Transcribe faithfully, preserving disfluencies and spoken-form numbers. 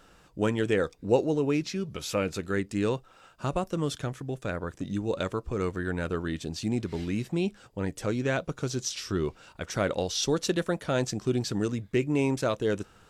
When you're there, what will await you besides a great deal? How about the most comfortable fabric that you will ever put over your nether regions? You need to believe me when I tell you that, because it's true. I've tried all sorts of different kinds, including some really big names out there that